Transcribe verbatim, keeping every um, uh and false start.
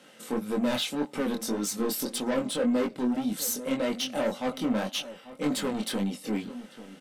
for the Nashville Predators versus the Toronto Maple Leafs N H L hockey match in twenty twenty-three.